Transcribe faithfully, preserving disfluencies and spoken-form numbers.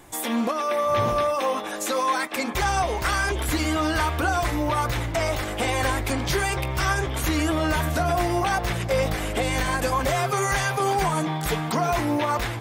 Some more, so I can go until I blow up, eh, and I can drink until I throw up, eh, and I don't ever ever want to grow up.